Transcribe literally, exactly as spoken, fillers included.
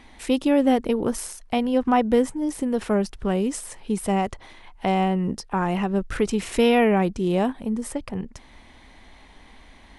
figure that it was any of my business in the first place, he said, and I have a pretty fair idea in the second.